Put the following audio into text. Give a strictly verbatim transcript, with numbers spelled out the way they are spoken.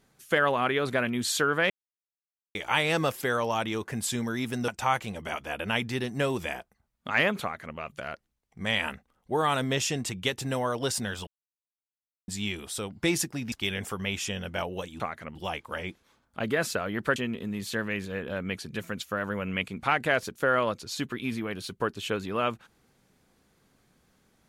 Feral Audio's got a new survey. I am a Feral Audio consumer, even though I'm talking about that, and I didn't know that. I am talking about that. Man, we're on a mission to get to know our listeners. You. So basically, get information about what you talking about, like, right? I guess so. Your purchase in these surveys it, uh, makes a difference for everyone making podcasts at Feral. It's a super easy way to support the shows you love.